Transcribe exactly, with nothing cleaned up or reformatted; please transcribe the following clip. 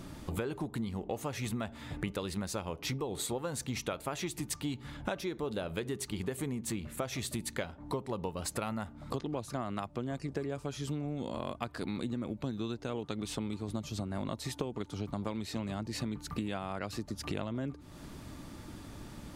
Veľkú knihu o fašizme. Pýtali sme sa ho, či bol slovenský štát fašistický a či je podľa vedeckých definícií fašistická Kotlebova strana. Kotlebova strana naplňa kritériá fašizmu. Ak ideme úplne do detailov, tak by som ich označil za neonacistov, pretože je tam veľmi silný antisemitský a rasistický element.